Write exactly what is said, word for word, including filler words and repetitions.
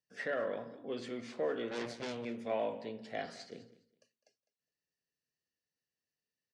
Carroll was reported as being involved in casting.